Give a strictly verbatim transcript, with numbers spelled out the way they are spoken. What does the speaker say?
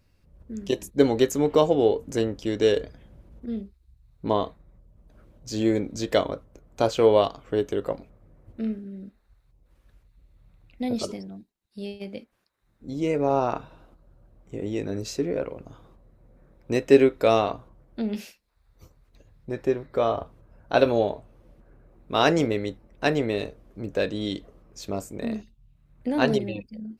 うん。月、でも月木はほぼ全休で、うん。まあ、自由時間は多少は増えてるかも。うん。うん。だから、何してんの家で。家は、いや、家何してるやろうな。寝てるか、うん。寝てるか、あ、でも、まあ、アニメみ、アニメ見たりしますね。うん。何のアニメ、アニメ見てんの？